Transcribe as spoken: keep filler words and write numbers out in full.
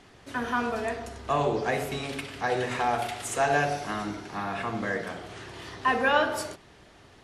A hamburger. Oh, I think I'll have salad and a hamburger. I brought